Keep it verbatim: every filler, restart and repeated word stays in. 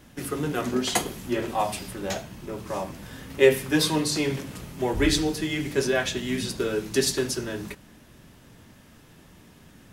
From the numbers, you have an option for that, no problem. If this one seemed more reasonable to you because it actually uses the distance and then